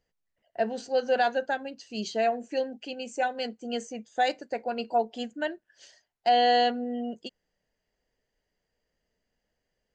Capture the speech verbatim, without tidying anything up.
A Bússola Dourada está muito fixe. É um filme que inicialmente tinha sido feito, até com a Nicole Kidman. Um,